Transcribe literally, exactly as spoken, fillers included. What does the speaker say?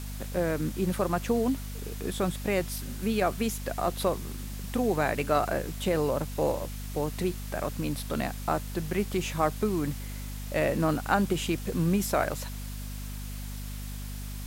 um, information som spreds via visst alltså trovärdiga källor på, på Twitter åtminstone, att British Harpoon, eh, någon anti-ship missiles